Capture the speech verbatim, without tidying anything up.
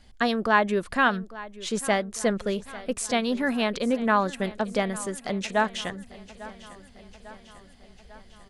I am glad you have come, she said simply, extending her hand in acknowledgement of Dennis's introduction.